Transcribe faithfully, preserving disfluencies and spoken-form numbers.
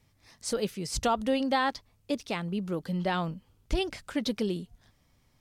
So if you stop doing that, it can be broken down. Think critically.